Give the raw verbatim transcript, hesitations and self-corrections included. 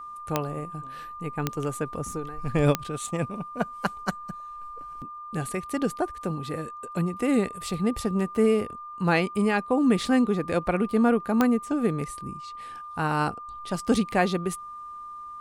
poli a někam to zase posune. Jo, přesně. No. Já se chci dostat k tomu, že oni ty všechny předměty mají i nějakou myšlenku, že ty opravdu těma rukama něco vymyslíš. A často říkáš, že bys